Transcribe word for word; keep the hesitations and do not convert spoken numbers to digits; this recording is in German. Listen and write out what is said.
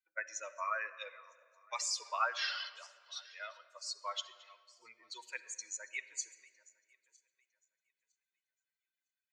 bei dieser Wahl, ähm, was zur Wahl stand, ja, und was zur Wahl steht. Und insofern ist dieses Ergebnis jetzt nicht das Ergebnis.